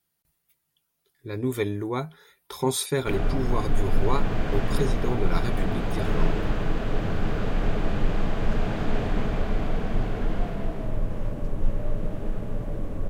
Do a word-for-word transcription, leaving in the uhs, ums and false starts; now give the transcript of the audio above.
La nouvelle loi transfère les pouvoirs du roi au président de la République d'Irlande.